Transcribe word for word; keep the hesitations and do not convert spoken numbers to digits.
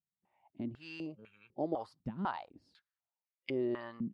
and he mm-hmm. almost dies. And